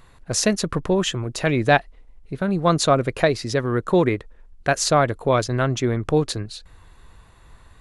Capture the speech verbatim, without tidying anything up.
A sense of proportion will tell you that, if only one side of a case is ever recorded, that side acquires an undue importance.